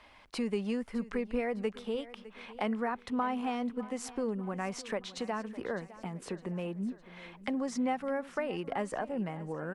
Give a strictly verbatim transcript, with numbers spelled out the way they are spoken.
To the youth who prepared the cake and wrapped my hand with the spoon when I stretched it out of the earth, answered the maiden, and was never afraid as other men were.